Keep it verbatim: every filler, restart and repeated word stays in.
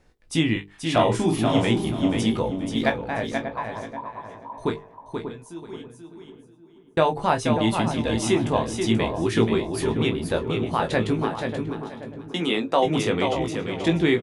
近日，少数族裔媒体服务机构 D F S 会会较跨性别群体的现状及美国社会所面临的文化战争论。今年到目前为止，针对